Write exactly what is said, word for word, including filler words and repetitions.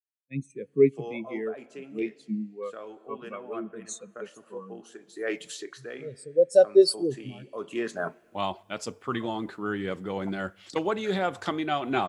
Thanks, Jeff. Great to be here. Great to uh, so all in all, I've been in professional football since the age of sixteen. Yeah, so what's up this week, Mark? forty odd years now. Wow, that's a pretty long career you have going there. So what do you have coming out now?